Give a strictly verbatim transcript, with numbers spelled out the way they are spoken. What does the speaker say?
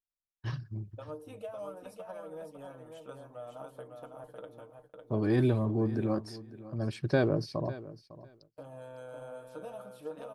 لما تيجي يعني نسمع حاجة أجنبي، يعني مش لازم، أنا عارفك بتحب حاجة الأجنبي. طب ايه اللي موجود دلوقتي؟ انا مش متابع الصراحة. آه صدقني ما خدتش بالي